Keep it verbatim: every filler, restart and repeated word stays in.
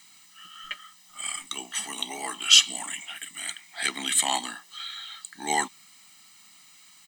uh, go before the Lord this morning. Amen. Heavenly Father, Lord,